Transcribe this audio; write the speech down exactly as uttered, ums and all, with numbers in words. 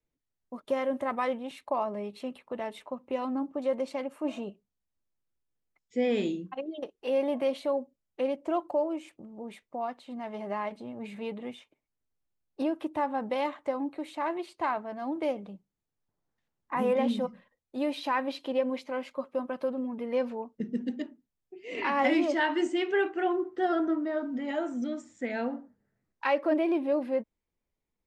porque era um trabalho de escola, e tinha que cuidar do escorpião, não podia deixar ele fugir. Sei. Aí ele deixou, ele trocou os, os potes, na verdade, os vidros, e o que estava aberto é um que o Chaves estava, não o dele. Aí ele achou, Entendi. e o Chaves queria mostrar o escorpião para todo mundo e levou. Aí o Aí, Chaves sempre aprontando, meu Deus do céu. aí quando ele viu o vidro